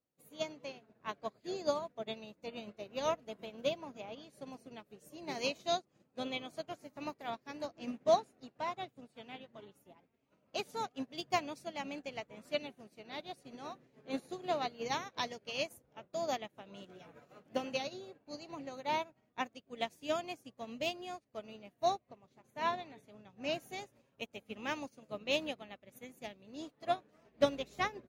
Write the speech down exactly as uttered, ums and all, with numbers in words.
siente acogido por el Ministerio del Interior, dependemos de ahí, somos una oficina de ellos, donde nosotros estamos trabajando en pos y para el funcionario policial. Eso implica no solamente la atención al funcionario, sino en su globalidad a lo que es a toda la familia, donde ahí pudimos lograr articulaciones y convenios con INEFOP, como ya saben, hace unos meses este, firmamos un convenio con la presencia del ministro, donde ya